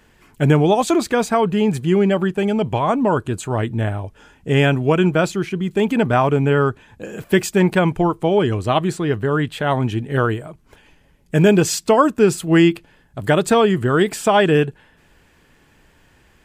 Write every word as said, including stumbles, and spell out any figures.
And then we'll also discuss how Dean's viewing everything in the bond markets right now and what investors should be thinking about in their fixed income portfolios. Obviously, a very challenging area. And then to start this week, I've got to tell you, very excited.